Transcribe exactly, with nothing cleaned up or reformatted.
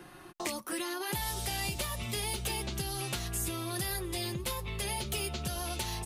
僕らは何回だってきっとそうなんねんだってきっと